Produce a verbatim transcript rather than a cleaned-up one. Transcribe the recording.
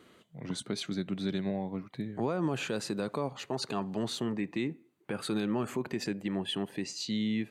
Je ne sais pas si vous avez d'autres éléments à rajouter. Ouais, moi je suis assez d'accord. Je pense qu'un bon son d'été, personnellement, il faut que tu aies cette dimension festive,